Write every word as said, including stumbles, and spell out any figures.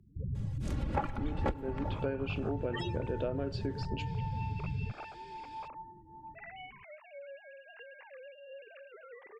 Miete in der südbayerischen Oberliga, der damals höchsten Spiel.